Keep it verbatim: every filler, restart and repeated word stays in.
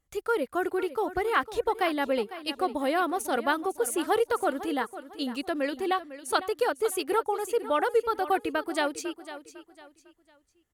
ଆର୍ଥିକ ରେକର୍ଡଗୁଡ଼ିକ ଉପରେ ଆଖି ପକାଇଲା ବେଳେ ଏକ ଭୟ ଆମ ସର୍ବାଙ୍ଗକୁ ଶିହରିତ କରୁଥିଲା। ଇଙ୍ଗିତ ମିଳୁଥିଲା, ସତେକି ଅତି ଶୀଘ୍ର କୌଣସି ବଡ଼ ବିପଦ ଘଟିବାକୁ ଯାଉଛି।